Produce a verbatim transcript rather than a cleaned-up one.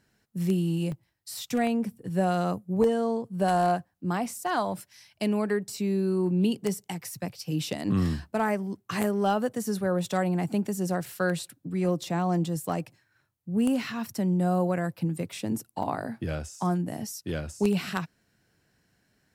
the strength, the will, the myself in order to meet this expectation. Mm. But I I love that this is where we're starting, and I think this is our first real challenge is like, we have to know what our convictions are yes. on this. Yes. We have